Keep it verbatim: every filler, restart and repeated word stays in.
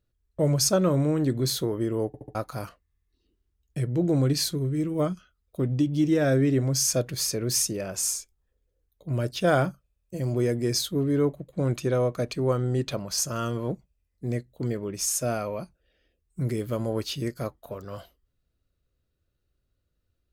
Omusana omungi gusuubirwa okwaka. Ebbugumu lisuubirwa ku ddigiri abiri mu ssatu Celsius. Ku makya embuyaga esuubirwa okukuntira wakati wa mita musanvu ne kkumi buli ssaawa ng'eva mu bukiikakkono.